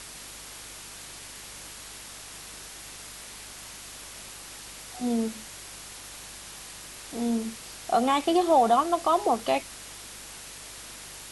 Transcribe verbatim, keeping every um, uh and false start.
Ừ. Ừ. Ở ngay cái cái hồ đó nó có một cái